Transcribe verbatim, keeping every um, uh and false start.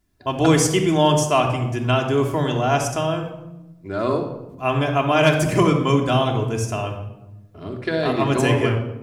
My boy Skippy Longstocking did not do it for me last time. No? I'm, I might have to go with Mo Donegal this time. Okay. I'm, I'm going to take him.